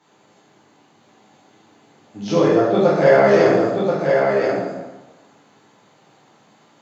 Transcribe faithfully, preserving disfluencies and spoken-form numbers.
джой а кто такая ariana кто такая ariana